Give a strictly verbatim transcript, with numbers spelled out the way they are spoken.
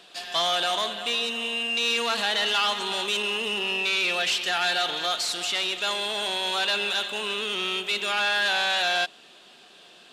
قال رب إني وهن العظم مني واشتعل الرأس شيبا ولم أكن بدعائك